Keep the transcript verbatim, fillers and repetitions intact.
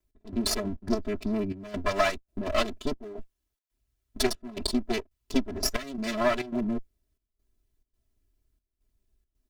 do some good for the community, man. But like the other people just want to keep it keep it the same, man. All they want to